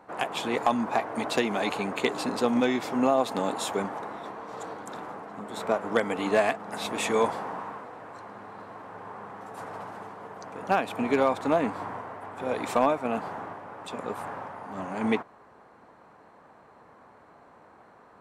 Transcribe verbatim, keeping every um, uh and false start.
actually unpacked my tea making kit since I moved from last night's swim. I'm just about to remedy that, that's for sure. But no, it's been a good afternoon. thirty-five and a sort of, I don't know, mid